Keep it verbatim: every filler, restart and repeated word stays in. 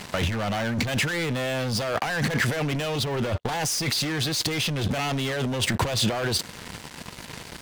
right here on Iron Country. And as our Iron Country family knows, over the last six years, this station has been on the air, the most requested artist